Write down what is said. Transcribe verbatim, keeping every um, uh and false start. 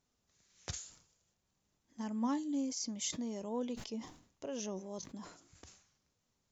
нормальные смешные ролики про животных